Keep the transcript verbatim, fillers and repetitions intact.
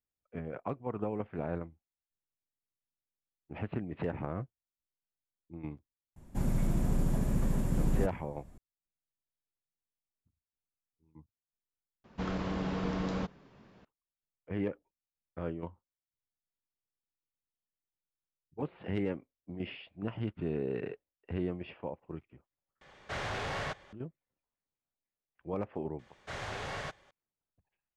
آه، اكبر دولة في العالم من حيث المساحة، ها؟ امم كمساحة، اه. مم. هي، ايوه. بص، هي مش ناحية آه، هي مش في افريقيا ولا في اوروبا.